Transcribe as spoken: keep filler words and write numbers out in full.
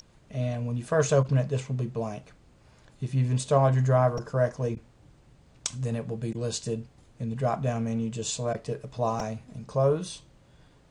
And when you first open it, this will be blank. If you've installed your driver correctly, then it will be listed in the drop-down menu. Just select it, apply, and close.